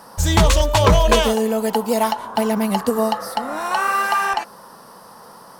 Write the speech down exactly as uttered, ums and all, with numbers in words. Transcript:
Si yo son corona. Yo te doy lo que tú quieras, bailame en el tubo.